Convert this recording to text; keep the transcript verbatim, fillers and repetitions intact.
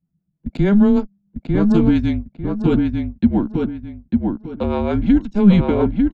Camera, camera, activating, activating, it worked, it worked. Uh, I'm here to tell you about, I'm here